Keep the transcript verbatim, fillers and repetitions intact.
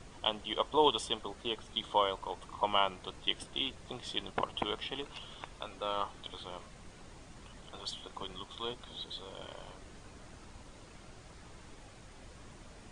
and you upload a simple txt file called command.txt. I think it's in part two actually, and uh, there's a that's what the code looks like. This is a